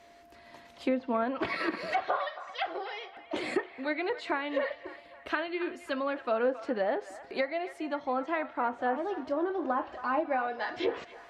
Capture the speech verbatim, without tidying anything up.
Here's one. Don't show it. We're gonna try and kind of do similar photos to this. You're gonna see the whole entire process. I like don't have a left eyebrow in that picture.